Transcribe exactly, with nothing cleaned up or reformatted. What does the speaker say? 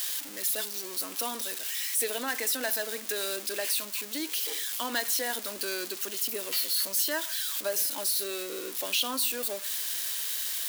on espère vous entendre. C'est vraiment la question de la fabrique de, de l'action publique en matière donc, de, de politique des ressources foncières. On va, en se penchant sur